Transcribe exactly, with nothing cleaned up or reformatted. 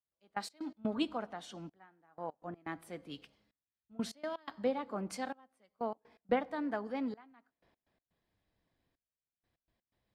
Eta zen mugikortasun plan dago honen atzetik. Museoa bera kontserbatzeko bertan dauden lanak